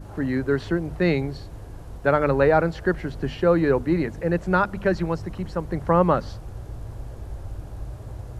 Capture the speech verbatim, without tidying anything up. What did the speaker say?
for you, there's certain things that I'm going to lay out in scriptures to show you obedience. And it's not because he wants to keep something from us.